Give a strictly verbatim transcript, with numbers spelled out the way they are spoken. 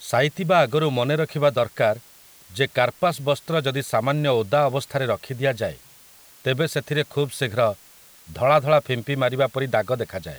ସାଇତିବା ଆଗରୁ ମନେ ରଖିବା ଦରକାର ଯେ କାର୍ପାସ୍ ବସ୍ତ୍ର ଯଦି ସାମାନ୍ୟ ଓଦା ଅବସ୍ଥାରେ ରଖିଦିଆଯାଏ ତେବେ ସେଥିରେ ଖୁବ୍ ଶୀଘ୍ର ଧଳା ଧଳା ଫିମ୍ପି ମାରିବା ପରି ଦାଗ ଦେଖାଯାଏ ।